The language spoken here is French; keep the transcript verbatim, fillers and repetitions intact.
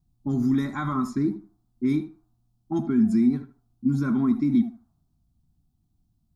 on voulait avancer et, on peut le dire, nous avons été les